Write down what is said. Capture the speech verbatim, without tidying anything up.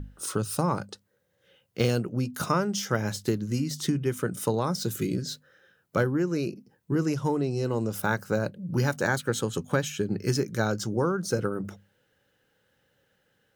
for thought. And we contrasted these two different philosophies by really, really honing in on the fact that we have to ask ourselves a question: is it God's words that are important?